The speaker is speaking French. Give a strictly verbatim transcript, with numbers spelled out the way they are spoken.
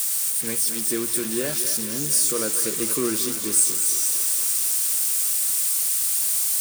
Une activité hôtelière qui mise sur l'attrait écologique des sites.